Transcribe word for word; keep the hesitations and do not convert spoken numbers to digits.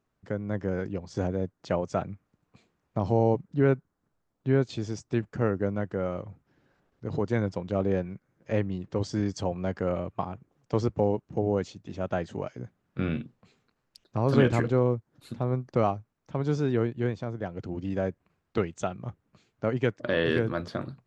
跟那个勇士还在交战，然后因为因为其实 Steve Kerr 跟那个火箭的总教练 Amy 都是从那个马都是波波波维奇底下带出来的，嗯，然后所以他们就他们对啊，他们就是有有点像是两个徒弟在对战嘛，然后一个哎蛮强的，